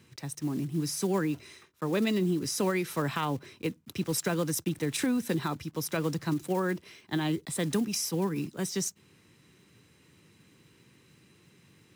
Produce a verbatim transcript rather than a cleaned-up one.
testimony, and he was sorry for women, and he was sorry for how it people struggle to speak their truth and how people struggle to come forward. And I said, don't be sorry. Let's just